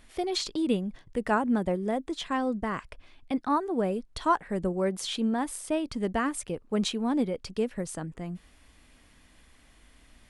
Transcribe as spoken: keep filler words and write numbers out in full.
Finished eating, the godmother led the child back, and on the way taught her the words she must say to the basket when she wanted it to give her something.